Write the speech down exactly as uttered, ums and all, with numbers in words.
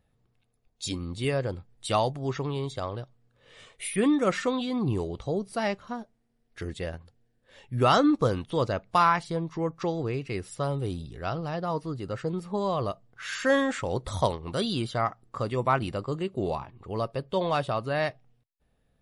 紧接着呢，脚步声音响亮，循着声音扭头再看，只见呢，原本坐在八仙桌周围这三位已然来到自己的身侧了，伸手腾的一下，可就把李大哥给管住了，别动啊，小子！